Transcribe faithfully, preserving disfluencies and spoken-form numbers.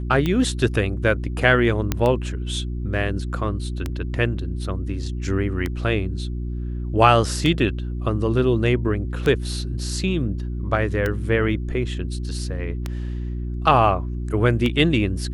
I used to think that the carrion vultures, man's constant attendants on these dreary plains, while seated on the little neighboring cliffs, seemed by their very patience to say, "Ah, when the Indians